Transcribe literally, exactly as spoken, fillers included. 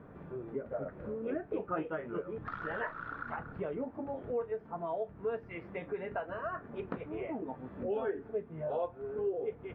いや、普通のやつを買いたいのよ。さっきはよくも俺様を無視してくれたな。おい、あっそう。